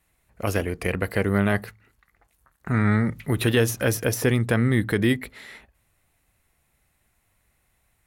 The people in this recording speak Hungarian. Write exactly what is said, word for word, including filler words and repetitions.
az előtérbe kerülnek. Úgyhogy ez, ez, ez szerintem működik.